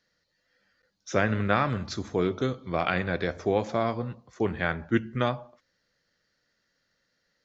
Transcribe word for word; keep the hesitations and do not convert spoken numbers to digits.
Seinem Namen zufolge war einer der Vorfahren von Herrn Büttner